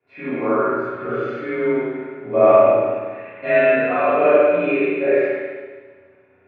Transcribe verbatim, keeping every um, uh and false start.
two words: pursue love. And uh, what he ex-